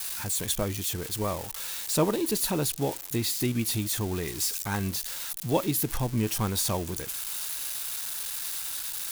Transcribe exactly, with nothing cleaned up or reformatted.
had some exposure to it as well. So why don't you just tell us what this D B T tool is and what is the problem you're trying to solve with it?